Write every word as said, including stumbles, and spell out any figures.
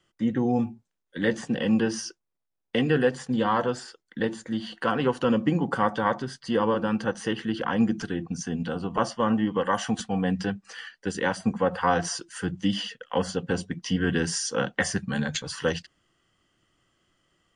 die du letzten Endes Ende letzten Jahres letztlich gar nicht auf deiner Bingo-Karte hattest, die aber dann tatsächlich eingetreten sind? Also was waren die Überraschungsmomente des ersten Quartals für dich aus der Perspektive des äh, Asset Managers? Vielleicht